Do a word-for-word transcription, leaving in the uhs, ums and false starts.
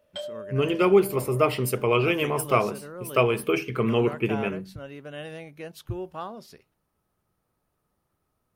Но недовольство создавшимся положением осталось и стало источником новых перемен.